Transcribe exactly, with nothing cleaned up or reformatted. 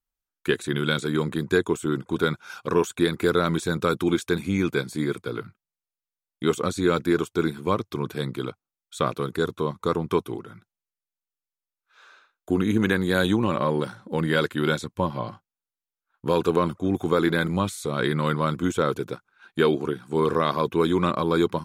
Keksin yleensä jonkin tekosyyn, kuten roskien keräämisen tai tulisten hiilten siirtelyn. Jos asiaa tiedusteli varttunut henkilö, saatoin kertoa karun totuuden. Kun ihminen jää junan alle, on jälki yleensä pahaa. Valtavan kulkuvälineen massaa ei noin vain pysäytetä, ja uhri voi raahautua junan alla jopa